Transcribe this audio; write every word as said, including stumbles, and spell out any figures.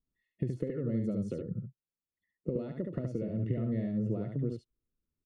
His fate remains uncertain. The lack of precedent and Pyongyang's lack of respect